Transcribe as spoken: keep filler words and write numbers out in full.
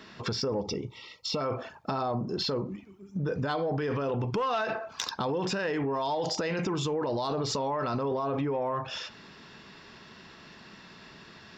facility. So, um, so th- that won't be available. But I will tell you, we're all staying at the resort. A lot of us are, and I know a lot of you are.